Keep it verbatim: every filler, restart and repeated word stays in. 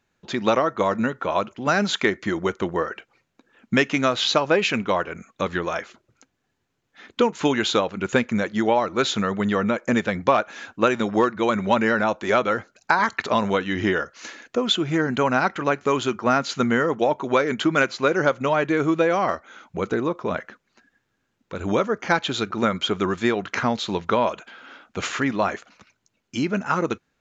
let our gardener God landscape you with the Word, making a salvation garden of your life. Don't fool yourself into thinking that you are a listener when you are not anything but letting the Word go in one ear and out the other. Act on what you hear. Those who hear and don't act are like those who glance in the mirror, walk away, and two minutes later have no idea who they are, what they look like. But whoever catches a glimpse of the revealed counsel of God, the free life, even out of the